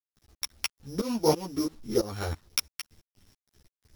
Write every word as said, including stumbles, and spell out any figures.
Dum bɔ ho du yɔŋ ha.